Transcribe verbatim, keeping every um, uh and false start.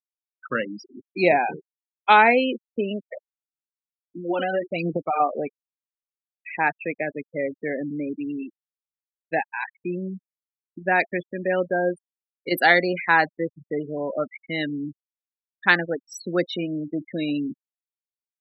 crazy. Yeah. I think one of the things about, like, Patrick as a character and maybe the acting that Christian Bale does is I already had this visual of him kind of, like, switching between